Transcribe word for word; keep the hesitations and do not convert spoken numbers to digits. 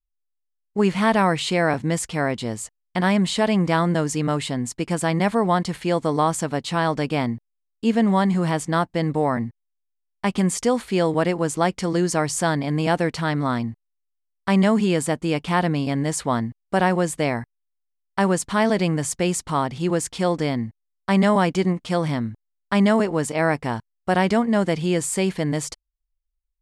We've had our share of miscarriages, and I am shutting down those emotions because I never want to feel the loss of a child again, even one who has not been born. I can still feel what it was like to lose our son in the other timeline. I know he is at the academy in this one, but I was there. I was piloting the space pod he was killed in. I know I didn't kill him. I know it was Erica, but I don't know that he is safe in this